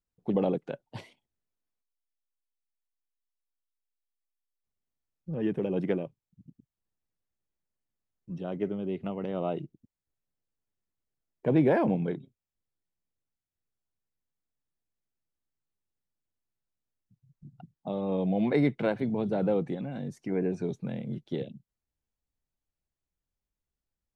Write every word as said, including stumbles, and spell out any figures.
कुछ बड़ा लगता है। हाँ, ये थोड़ा लॉजिकल है। जाके तुम्हें देखना पड़ेगा भाई। कभी गए हो मुंबई? अ, मुंबई की ट्रैफिक बहुत ज्यादा होती है ना, इसकी वजह से उसने ये किया है।